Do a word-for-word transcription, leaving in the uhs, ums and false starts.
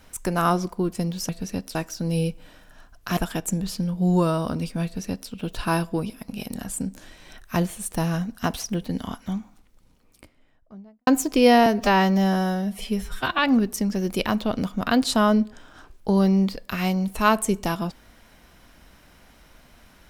ist genauso gut, wenn du sagst, jetzt sagst du, nee, einfach jetzt ein bisschen Ruhe und ich möchte das jetzt so total ruhig angehen lassen. Alles ist da absolut in Ordnung. Und dann kannst du dir deine vier Fragen bzw. die Antworten nochmal anschauen und ein Fazit daraus.